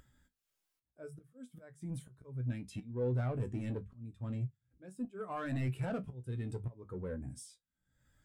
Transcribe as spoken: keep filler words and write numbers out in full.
As the first vaccines for COVID nineteen rolled out at the end of twenty twenty, messenger R N A catapulted into public awareness.